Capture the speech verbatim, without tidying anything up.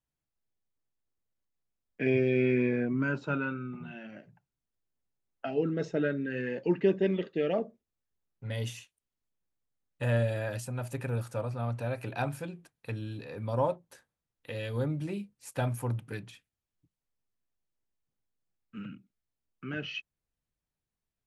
إيه مثلا، اقول مثلا، آه، قول كده تاني الاختيارات. ماشي. آه، استنى افتكر الاختيارات اللي انا قلتها لك: الانفيلد، الامارات، آه، ويمبلي، ستامفورد بريدج. مم. ماشي.